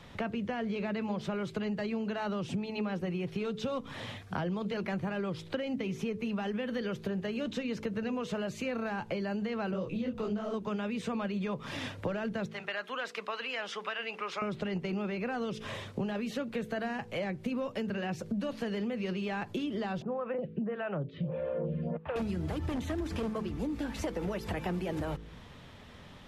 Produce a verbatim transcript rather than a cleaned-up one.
Capital llegaremos a los treinta y un grados, mínimas de dieciocho, Almonte alcanzará los treinta y siete y Valverde los treinta y ocho, y es que tenemos a la Sierra, el Andévalo y el Condado con aviso amarillo por altas temperaturas que podrían superar incluso los treinta y nueve grados, un aviso que estará activo entre las doce del mediodía y las nueve de la noche. En Hyundai pensamos que el movimiento se demuestra cambiando.